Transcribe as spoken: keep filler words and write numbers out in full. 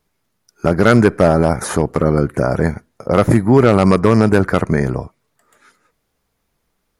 La grande pala sopra l'altare raffigura la Madonna del Carmelo.